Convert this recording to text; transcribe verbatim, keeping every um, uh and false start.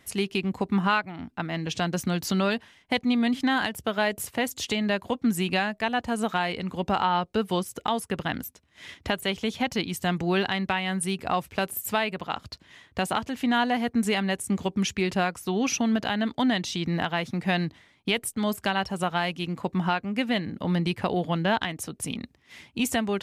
League gegen Kopenhagen. Am Ende stand es null zu null, hätten die Münchner als bereits feststehender Gruppensieger Galatasaray in Gruppe A bewusst ausgebremst. Tatsächlich hätte Istanbul einen Bayern-Sieg auf Platz zwei gebracht. Das Achtelfinale hätten sie am letzten Gruppenspieltag so schon mit einem Unentschieden erreichen können. Jetzt muss Galatasaray gegen Kopenhagen gewinnen, um in die K O-Runde einzuziehen. Istanbul